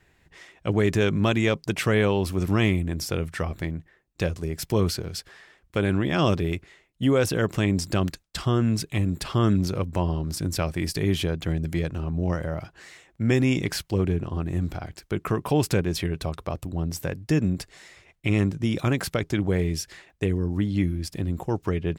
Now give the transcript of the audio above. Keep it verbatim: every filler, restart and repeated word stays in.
a way to muddy up the trails with rain instead of dropping deadly explosives. But in reality, U S airplanes dumped tons and tons of bombs in Southeast Asia during the Vietnam War era. Many exploded on impact, but Kurt Kohlstedt is here to talk about the ones that didn't and the unexpected ways they were reused and incorporated